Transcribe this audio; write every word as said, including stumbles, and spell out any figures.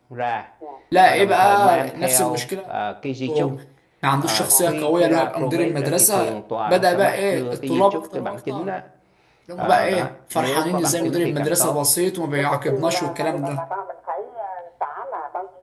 ra. لا، ايه وانا بقى مترجمه نفس theo المشكله. ờ, cái di هو chưng. ما عندوش Ờ, شخصيه khi قويه، cái اللي هو ra يبقى مدير prompt thì المدرسه. thường tòa بدا sẽ بقى bắt ايه đưa cái di الطلاب chúc tới بنت الطلاب ده. هم بقى Ờ, đó ايه nếu فرحانين، có bằng ازاي chứng مدير thì càng المدرسه tốt. بسيط وما بيعاقبناش والكلام ده.